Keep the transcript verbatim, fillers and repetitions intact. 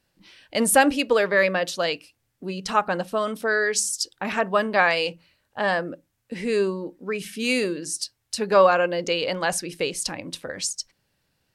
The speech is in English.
And some people are very much like, we talk on the phone first. I had one guy um, who refused to go out on a date unless we FaceTimed first.